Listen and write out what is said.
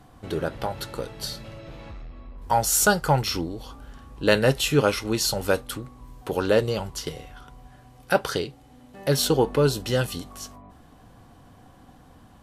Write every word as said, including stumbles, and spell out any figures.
de la Pentecôte. En cinquante jours, la nature a joué son va-tout pour l'année entière. Après, elle se repose bien vite